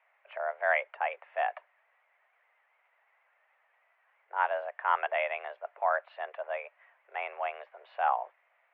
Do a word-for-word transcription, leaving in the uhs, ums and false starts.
which are a very tight fit. Not as accommodating as the ports into the main wings themselves.